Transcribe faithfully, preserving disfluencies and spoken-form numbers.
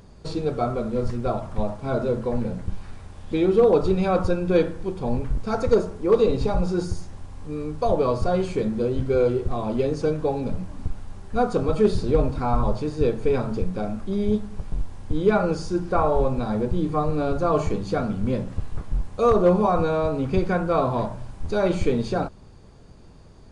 新的版本你就知道哦，它有这个功能。比如说我今天要针对不同，它这个有点像是嗯报表筛选的一个啊延伸功能。那怎么去使用它哦？其实也非常简单。一，一样是到哪个地方呢？到选项里面。二的话呢，你可以看到哈、哦，在选项。